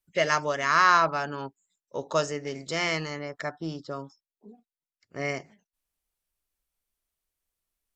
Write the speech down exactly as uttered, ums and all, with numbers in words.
che lavoravano o cose del genere, capito? Eh,